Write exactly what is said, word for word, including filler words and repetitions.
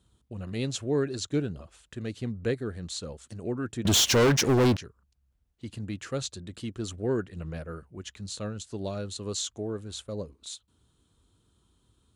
When a man's word is good enough to make him beggar himself in order to discharge a wager, he can be trusted to keep his word in a matter which concerns the lives of a score of his fellows.